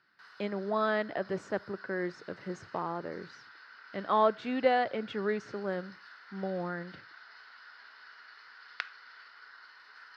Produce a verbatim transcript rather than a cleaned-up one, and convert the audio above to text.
in one of the sepulchres of his fathers. And all Judah and Jerusalem mourned.